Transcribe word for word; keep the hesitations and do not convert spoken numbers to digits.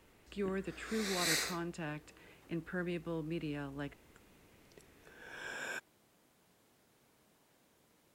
Cure the true water contact in permeable media like